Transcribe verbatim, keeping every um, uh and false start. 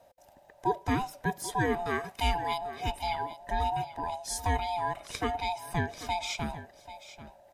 Bwrdd Botswana gewyn heddiw glenedwyd stori o'r Llywodraethau Lleisiau.